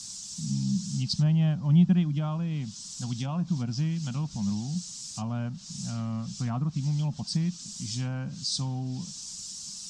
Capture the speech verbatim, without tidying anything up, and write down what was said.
Nicméně oni tedy udělali, nebo dělali tu verzi Medal of Honoru, ale to jádro týmu mělo pocit, že jsou